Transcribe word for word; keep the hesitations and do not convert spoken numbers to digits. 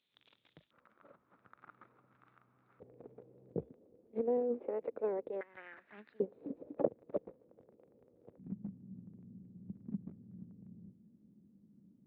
Hello, Senator Clark in now. Thank you.